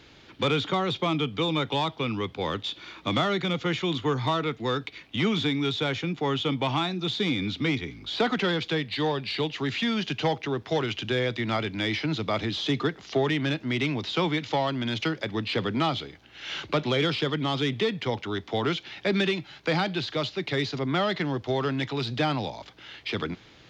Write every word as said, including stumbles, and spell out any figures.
But as correspondent Bill McLaughlin reports, American officials were hard at work using the session for some behind-the-scenes meetings. Secretary of State George Shultz refused to talk to reporters today at the United Nations about his secret forty-minute meeting with Soviet Foreign Minister Edward Shevardnadze. But later, Shevardnadze did talk to reporters, admitting they had discussed the case of American reporter Nicholas Danilov. Shevardnadze